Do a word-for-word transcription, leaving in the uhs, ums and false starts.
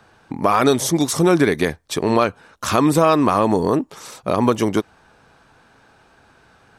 많은 순국 선열들에게 정말 감사한 마음은 한번 정도